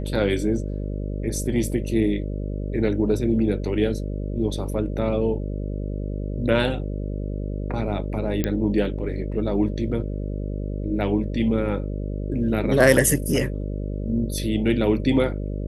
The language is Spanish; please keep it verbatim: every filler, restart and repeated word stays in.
que a veces es triste que en algunas eliminatorias nos ha faltado nada para, para ir al mundial. Por ejemplo, la última, la última, la La de la sequía. sí, no, y la última